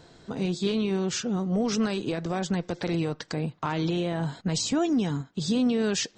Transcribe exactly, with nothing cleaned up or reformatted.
Генію ж мужнай і адважнай патрыёткай. Але на сёння Генію ж